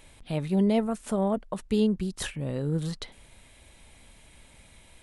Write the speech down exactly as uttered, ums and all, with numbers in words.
Have you never thought of being betrothed?